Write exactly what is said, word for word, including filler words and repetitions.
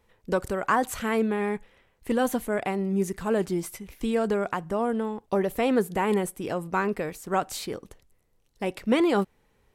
Doctor Alzheimer, philosopher and musicologist Theodor Adorno, or the famous dynasty of bankers Rothschild. Like many of